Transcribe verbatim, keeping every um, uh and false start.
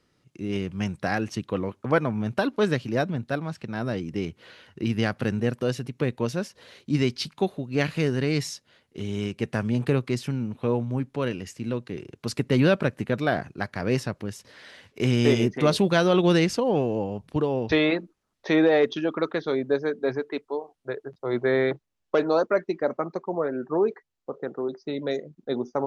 eh, mental, psicológico, bueno, mental, pues de agilidad mental más que nada y de, y de aprender todo ese tipo de cosas. Y de chico jugué ajedrez, eh, que también creo que es un juego muy por el estilo que, pues que te ayuda a practicar la, la cabeza, pues. Sí, Eh, ¿tú has sí, jugado algo de eso o puro... sí, sí, de hecho yo creo que soy de ese, de ese tipo, de, soy de, pues no de practicar tanto como el Rubik, porque el Rubik sí me, me gusta